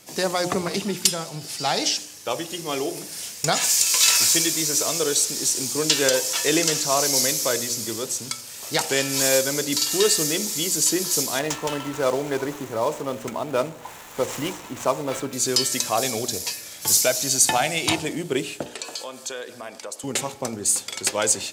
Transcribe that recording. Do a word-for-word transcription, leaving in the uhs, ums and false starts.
Derweil kümmere ich mich wieder um Fleisch. Darf ich dich mal loben? Na? Ich finde, dieses Anrösten ist im Grunde der elementare Moment bei diesen Gewürzen. Ja. Denn äh, wenn man die pur so nimmt, wie sie sind, zum einen kommen diese Aromen nicht richtig raus, sondern zum anderen verfliegt, ich sage immer so, diese rustikale Note. Es bleibt dieses feine, edle übrig. Und äh, ich meine, dass du ein Fachmann bist, das weiß ich.